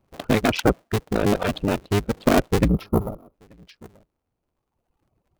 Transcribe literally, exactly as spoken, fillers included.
Trägerschaft bieten eine Alternative zur abhängigen Schule.